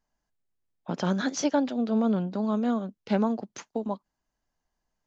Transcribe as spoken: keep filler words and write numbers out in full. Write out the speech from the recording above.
맞아. 한 1 시간 정도만 운동하면 배만 고프고 막